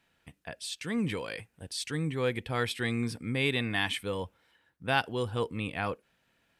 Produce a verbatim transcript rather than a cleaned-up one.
at Stringjoy. That's Stringjoy guitar strings made in Nashville. That will help me out